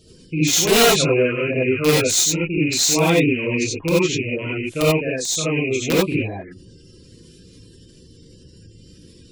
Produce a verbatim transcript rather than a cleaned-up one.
He swears, however, that he heard a slippy, sliding noise approaching him and he felt that someone was looking at him.